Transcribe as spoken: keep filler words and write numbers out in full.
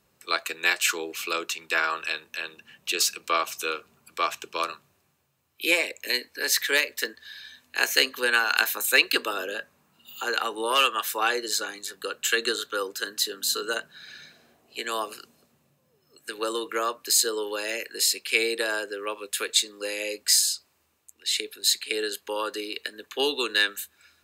like a natural floating down and, and just above the above the bottom. Yeah, that's correct. And I think when I if I think about it, a, a lot of my fly designs have got triggers built into them, so that, you know, I've, the willow grub, the silhouette, the cicada, the rubber twitching legs, the shape of the cicada's body, and the pogo nymph